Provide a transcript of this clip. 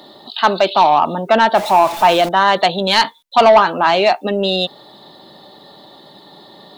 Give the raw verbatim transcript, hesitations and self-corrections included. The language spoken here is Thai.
ทำไปต่อมันก็น่าจะพอไปกันได้แต่ทีเนี้ยพอระหว่างไลฟ์อ่ะมันมี